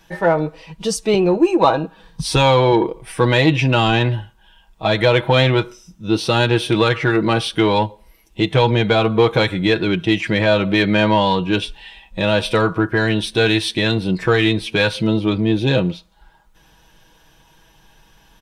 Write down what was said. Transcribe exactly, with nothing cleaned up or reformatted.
from just being a wee one. So from age nine, I got acquainted with the scientist who lectured at my school. He told me about a book I could get that would teach me how to be a mammalogist, and I started preparing study skins and trading specimens with museums.